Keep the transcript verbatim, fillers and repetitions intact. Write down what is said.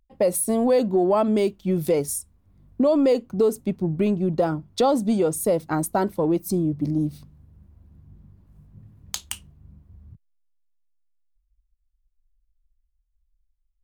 person wey go wan make you vex. No make those people bring you down. Just be yourself and stand for wetin you believe.